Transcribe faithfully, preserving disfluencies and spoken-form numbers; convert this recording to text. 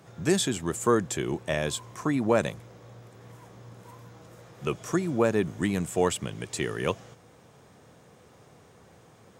This is referred to as pre-wetting. The pre-wetted reinforcement material